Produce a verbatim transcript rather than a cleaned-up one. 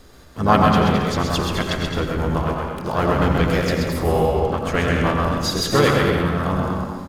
And I imagine because I'm sort of catching the Pokemon that I, that I remember getting before my training run, it's, it's great. Um,